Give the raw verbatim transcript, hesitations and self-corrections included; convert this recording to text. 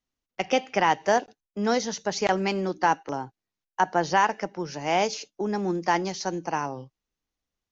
Aquest cràter no és especialment notable, a pesar que posseeix una muntanya central.